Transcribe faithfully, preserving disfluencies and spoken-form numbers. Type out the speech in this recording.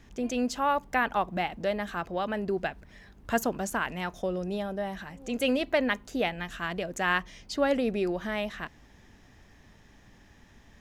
จริงๆชอบการออกแบบด้วยนะคะเพราะว่ามันดูแบบผสมผสานแนวโคโลเนียลด้วยค่ะจริงๆนี่เป็นนักเขียนนะคะเดี๋ยวจะช่วยรีวิวให้ค่ะ